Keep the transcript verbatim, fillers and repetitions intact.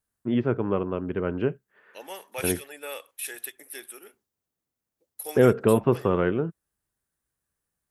İyi takımlarından biri bence. Ama Yani başkanıyla şey teknik direktörü Kongo evet, Kongo Galatasaraylı.